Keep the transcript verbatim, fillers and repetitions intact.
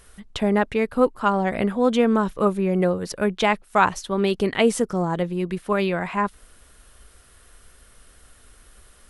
Turn up your coat collar and hold your muff over your nose, or Jack Frost will make an icicle out of you before you are half